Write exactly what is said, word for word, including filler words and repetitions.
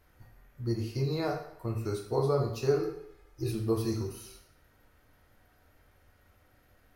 Virginia con su esposa Michelle y sus dos hijos.